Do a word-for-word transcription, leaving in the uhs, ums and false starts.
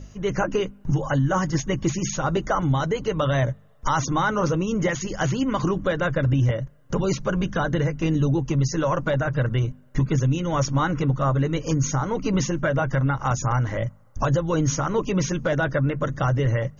देखा कि वो अल्लाह जिसने किसी साबिका मादे के बगैर आसमान और जमीन जैसी अजीम मखलूक पैदा कर दी है, तो वो इस पर भी कादिर है कि इन लोगों की मिसल और पैदा कर दे, क्योंकि जमीन और आसमान के मुकाबले में इंसानों की मिसल पैदा करना आसान है। और जब वो इंसानों की मिसल पैदा करने पर कादिर है